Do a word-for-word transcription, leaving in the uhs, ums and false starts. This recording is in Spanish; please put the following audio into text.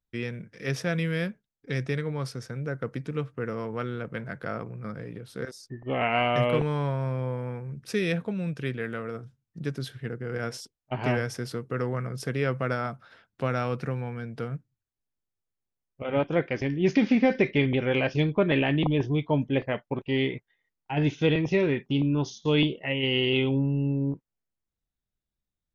Bien, ese anime eh, tiene como sesenta capítulos, pero vale la pena cada uno de ellos. Es, es Wow. como, sí, es como un thriller, la verdad. Yo te sugiero que veas, que Ajá. veas eso, pero bueno, sería para, para otro momento. ¿Eh? Por otra ocasión. Y es que fíjate que mi relación con el anime es muy compleja porque a diferencia de ti no soy eh, un